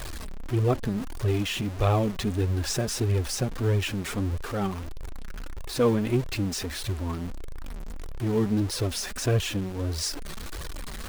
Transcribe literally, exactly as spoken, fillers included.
Reluctantly she bowed to the necessity of separation from the crown. So in eighteen sixty-one, the ordinance of succession was